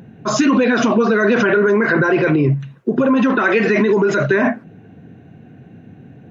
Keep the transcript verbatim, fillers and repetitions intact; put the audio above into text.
अस्सी रुपए का स्टॉप लॉस लगा के फेडरल बैंक में खरीदारी करनी है। ऊपर में जो टारगेट देखने को मिल सकते हैं